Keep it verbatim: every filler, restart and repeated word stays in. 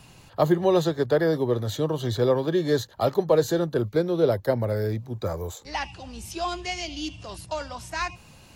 afirmó la secretaria de Gobernación Rosa Isela Rodríguez al comparecer ante el Pleno de la Cámara de Diputados. La comisión de delitos o los actos